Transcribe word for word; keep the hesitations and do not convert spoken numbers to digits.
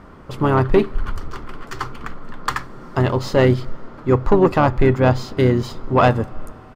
That's my I P, and it'll say your public I P address is whatever.